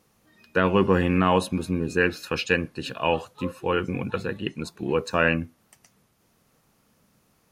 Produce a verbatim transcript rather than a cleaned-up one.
Darüber hinaus müssen wir selbstverständlich auch die Folgen und das Ergebnis beurteilen.